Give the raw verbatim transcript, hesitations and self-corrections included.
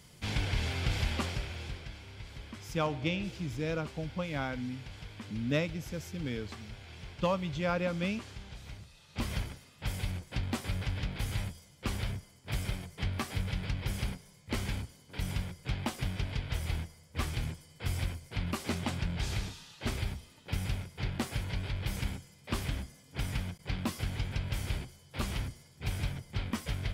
Se alguém quiser acompanhar-me, negue-se a si mesmo. Tome diariamente